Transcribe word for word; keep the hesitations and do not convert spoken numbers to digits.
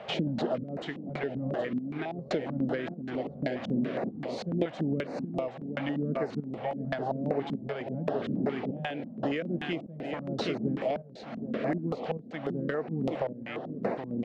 is about to undergo a massive renovation and expansion, similar to what uh, what New York is doing with Holiday Hall, which is really good. Which is really good. And the other key thing for us is that as we work closely with the airport authority,